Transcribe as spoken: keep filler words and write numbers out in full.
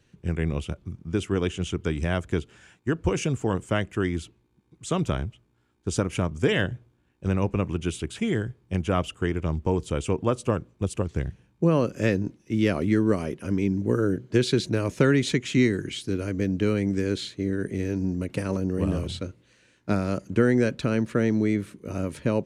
in Reynosa, this relationship that you have? Because you're pushing for factories sometimes to set up shop there and then open up logistics here and jobs created on both sides. So let's start let's start there. Well, and yeah, you're right. I mean, we're this is now thirty-six years that I've been doing this here in McAllen, Reynosa. Wow. Uh, during that time frame, we've uh, helped